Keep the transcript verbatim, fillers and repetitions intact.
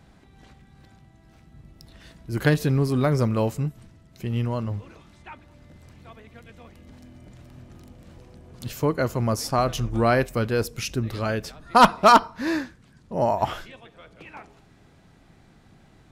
Wieso kann ich denn nur so langsam laufen? Finde ich in Ordnung. Ich folge einfach mal Sergeant Wright, weil der ist bestimmt Wright. Haha! Oh.